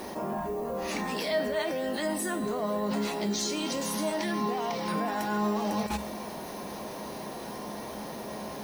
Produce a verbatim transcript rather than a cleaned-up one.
Yeah, they're invincible, and she just in the background.